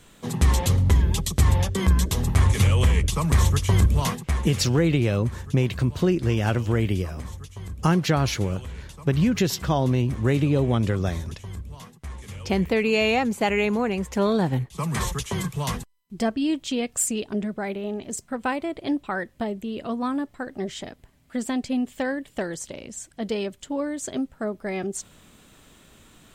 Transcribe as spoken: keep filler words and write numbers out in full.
In L A, some restrictions apply. It's radio made completely out of radio. I'm Joshua, but you just call me Radio Wonderland. ten thirty a.m. Saturday mornings till eleven. Some restrictions apply. W G X C underwriting is provided in part by the Olana Partnership, presenting Third Thursdays, a day of tours and programs